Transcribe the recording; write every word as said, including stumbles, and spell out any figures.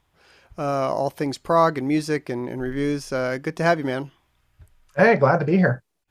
uh, all things prog and music and, and reviews. Uh, good to have you, man. Hey, glad to be here.